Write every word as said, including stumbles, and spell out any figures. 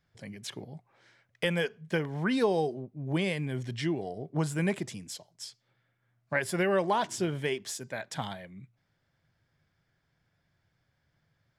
I think it's cool. And the, the real win of the Juul was the nicotine salts, right? So there were lots of vapes at that time.